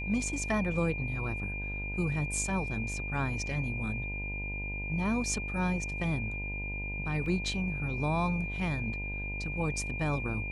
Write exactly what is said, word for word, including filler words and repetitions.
Missus van der Luyden, however, who had seldom surprised anyone, now surprised them by reaching her long hand towards the bell rope.